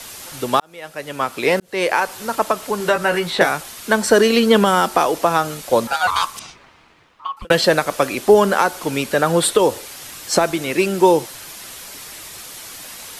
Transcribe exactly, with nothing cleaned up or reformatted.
Dumami ang kanyang mga kliyente at nakapagpundar na rin siya ng sarili niya mga paupahang kontrata. Na siya nakapag-ipon at kumita ng husto. Sabi ni Ringo,